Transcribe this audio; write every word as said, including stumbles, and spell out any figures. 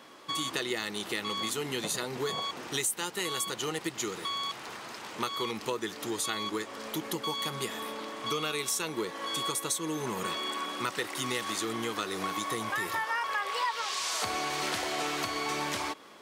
Gli italiani che hanno bisogno di sangue, l'estate è la stagione peggiore. Ma con un po' del tuo sangue tutto può cambiare. Donare il sangue ti costa solo un'ora, ma per chi ne ha bisogno vale una vita intera.